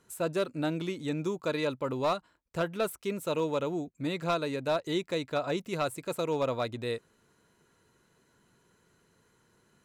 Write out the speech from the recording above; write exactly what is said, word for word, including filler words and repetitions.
ಸಜರ್ ನಂಗ್ಲಿ ಎಂದೂ ಕರೆಯಲ್ಪಡುವ ಥಡ್ಲಸ್ಕಿನ್ ಸರೋವರವು ಮೇಘಾಲಯದ ಏಕೈಕ ಐತಿಹಾಸಿಕ ಸರೋವರವಾಗಿದೆ.